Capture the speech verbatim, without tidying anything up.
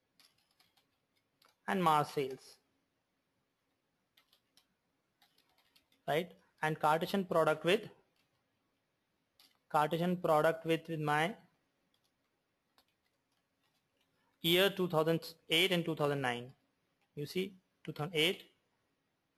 and Mars sales, right? And Cartesian product with Cartesian product with, with my year two thousand eight and two thousand nine. You see two thousand eight